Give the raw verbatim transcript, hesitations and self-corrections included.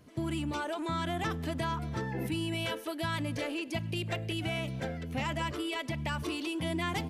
पूरी मारो मार रखदा फीमे अफगान जही जट्टी पट्टी वे फायदा किया जट्टा फीलिंग ना